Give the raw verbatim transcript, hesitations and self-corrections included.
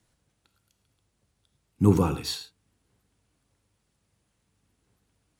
Novalis.